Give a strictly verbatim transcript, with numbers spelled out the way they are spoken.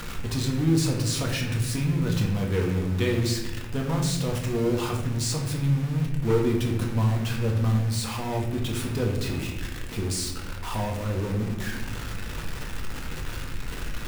It is a real satisfaction to think that in my very young days there must, after all, have been something in me worthy to command that man's half-bitter fidelity, his half-ironic